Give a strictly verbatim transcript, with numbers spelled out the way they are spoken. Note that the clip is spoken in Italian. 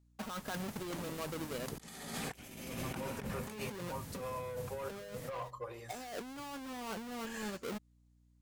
anche a nutrirmi in modo diverso. Molte proteine, molto pollo e broccoli. Eh, no, no, no, no.